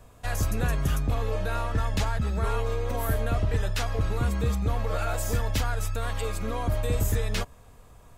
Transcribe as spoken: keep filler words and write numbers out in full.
That's nothing. Polo down, I'm riding around, pouring up in a couple blunts. This normal to us, we don't try to stunt. It's north, this and north.